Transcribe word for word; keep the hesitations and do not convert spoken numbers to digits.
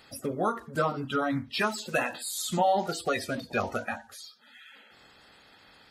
the work done during just that small displacement delta x.